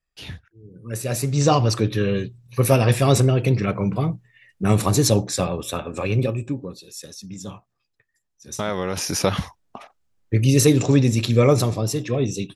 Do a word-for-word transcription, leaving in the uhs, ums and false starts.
Ouais, c'est assez bizarre parce que tu, tu peux faire la référence américaine, tu la comprends, mais en français, ça ça, ça veut rien dire du tout, quoi. C'est c'est assez bizarre. C'est assez Ouais, bizarre. voilà, c'est ça. Et qu'ils essayent de trouver des équivalences en français, tu vois, ils essayent